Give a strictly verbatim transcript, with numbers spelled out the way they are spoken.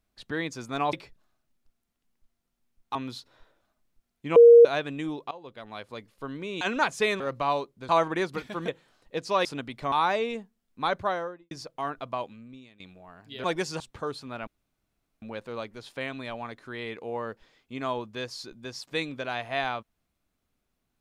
experiences. And then I'll like, um, you know, I have a new outlook on life. Like for me, and I'm not saying they're about this, how everybody is, but for me, it's like to become I. My priorities aren't about me anymore. Yeah. Like this is this person that I'm with, or like this family I want to create, or you know this this thing that I have.